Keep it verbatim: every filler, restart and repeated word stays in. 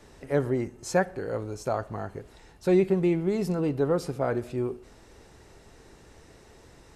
every sector of the stock market. So you can be reasonably diversified if you